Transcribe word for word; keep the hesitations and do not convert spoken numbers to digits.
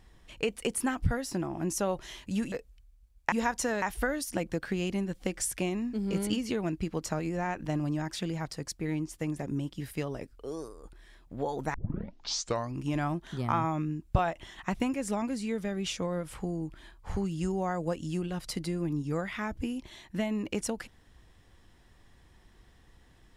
It's it's not personal. And so you you have to, at first, like the creating the thick skin, mm-hmm. it's easier when people tell you that than when you actually have to experience things that make you feel like, ugh, whoa, that stung, you know? Yeah. Um, but I think as long as you're very sure of who who you are, what you love to do, and you're happy, then it's okay.